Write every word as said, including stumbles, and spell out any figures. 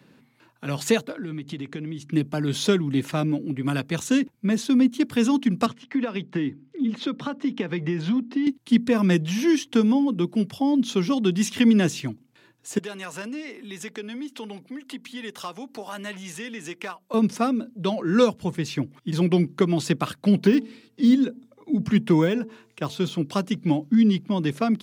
Alors certes, le métier d'économiste n'est pas le seul où les femmes ont du mal à percer, mais ce métier présente une particularité. Il se pratique avec des outils qui permettent justement de comprendre ce genre de discrimination. Ces dernières années, les économistes ont donc multiplié les travaux pour analyser les écarts hommes-femmes dans leur profession. Ils ont donc commencé par compter, ils, ou plutôt elles, car ce sont pratiquement uniquement des femmes